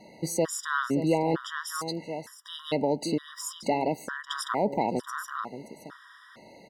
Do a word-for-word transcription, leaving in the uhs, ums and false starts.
beyond just able to data for all provinces.